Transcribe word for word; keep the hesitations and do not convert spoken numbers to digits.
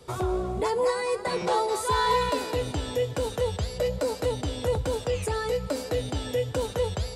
đêm nay ta cùng say.